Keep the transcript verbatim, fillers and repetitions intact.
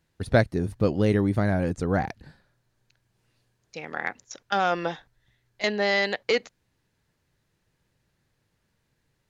perspective, but later we find out it's a rat. Damn rats. Um, and then it's